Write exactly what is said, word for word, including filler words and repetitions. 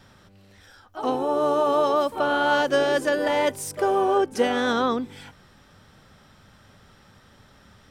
Oh, fathers, let's go down